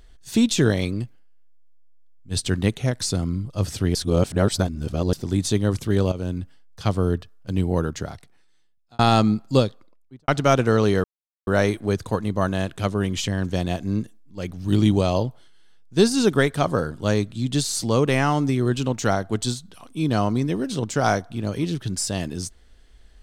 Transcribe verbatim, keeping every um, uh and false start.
featuring Mister Nick Hexum of three eleven, the lead singer of three eleven, covered a New Order track. Um, look, we talked about it earlier, right, with Courtney Barnett covering Sharon Van Etten, like, really well. This is a great cover. Like, you just slow down the original track, which is, you know, I mean, the original track, you know, Age of Consent is